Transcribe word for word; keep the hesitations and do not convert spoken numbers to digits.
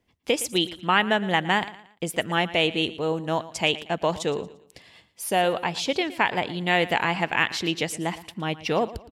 This week, my mum lemma is that my baby will not take a bottle. So I should in fact let you know that I have actually just left my job